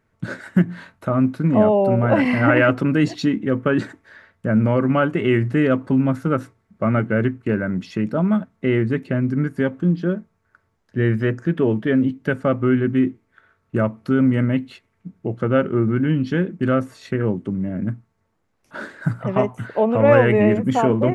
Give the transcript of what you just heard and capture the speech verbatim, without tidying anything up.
Tantuni yaptım. Oo. Hay- Yani hayatımda hiç yapa yani normalde evde yapılması da bana garip gelen bir şeydi ama evde kendimiz yapınca lezzetli de oldu. Yani ilk defa böyle bir yaptığım yemek o kadar övülünce biraz şey oldum yani. Ha- Evet, onure Havaya oluyor girmiş insan oldum.